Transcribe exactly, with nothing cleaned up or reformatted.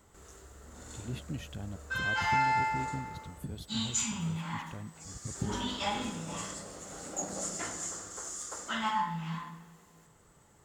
Die Liechtensteiner Pfadfinderbewegung ist im Fürstenhaus von Liechtenstein eng verbunden.